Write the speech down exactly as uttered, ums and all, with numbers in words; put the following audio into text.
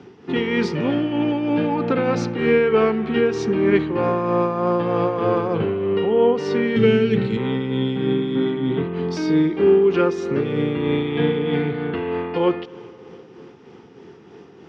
Ti znutra spievam piesne chvál. O, si veľký, si úžasný,